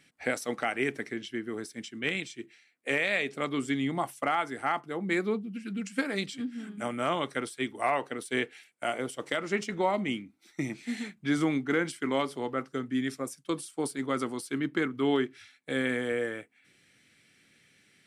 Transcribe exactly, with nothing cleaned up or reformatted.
reação careta que a gente viveu recentemente, é, e traduzir em uma frase rápida, é o medo do, do, do diferente. Uhum. Não, não, eu quero ser igual, eu quero ser... Eu só quero gente igual a mim. Diz um grande filósofo, Roberto Gambini, fala, se todos fossem iguais a você, me perdoe. É...